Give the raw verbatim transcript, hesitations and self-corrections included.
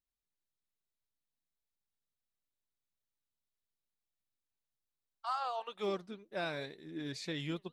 Aa, onu gördüm yani, e, şey YouTube